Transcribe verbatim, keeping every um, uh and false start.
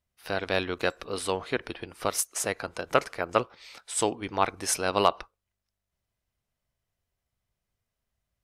fair value gap zone here between first, second and third candle, so we mark this level up.